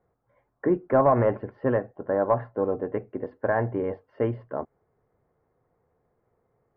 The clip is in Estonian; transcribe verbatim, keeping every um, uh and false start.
Kõike avameelselt seletada ja vastuolude tekkides brändi eest seista.